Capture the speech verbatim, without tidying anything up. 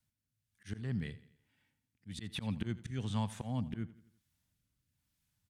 Je l'aimais. Nous étions deux purs enfants, deux